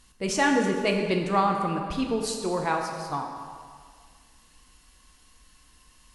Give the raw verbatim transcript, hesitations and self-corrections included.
They sound as if they had been drawn from the people's storehouse of song.